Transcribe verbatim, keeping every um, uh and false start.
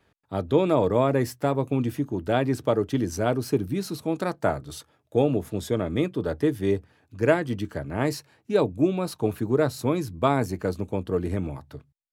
A dona Aurora estava com dificuldades para utilizar os serviços contratados, como o funcionamento da T V, grade de canais e algumas configurações básicas no controle remoto.